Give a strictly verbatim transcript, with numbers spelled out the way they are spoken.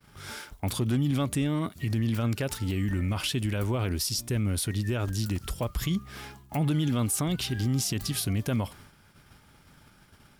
Entre deux mille vingt et un et deux mille vingt-quatre, il y a eu le marché du lavoir et le système solidaire dit des trois prix. En deux mille vingt-cinq, l'initiative se métamorphose.